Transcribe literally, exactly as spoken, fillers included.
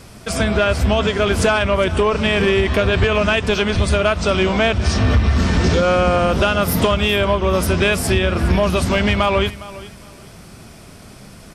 Mislim da smo odigrali sjajan ovaj turnir i kada je bilo najteže mi smo se vraćali u meč. Danas to nije moglo da se desi jer možda smo i mi malo